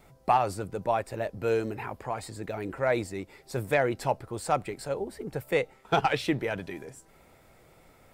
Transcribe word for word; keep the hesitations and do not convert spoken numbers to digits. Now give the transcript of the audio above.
buzz of the buy-to-let boom and how prices are going crazy. It's a very topical subject, so it all seemed to fit. I should be able to do this.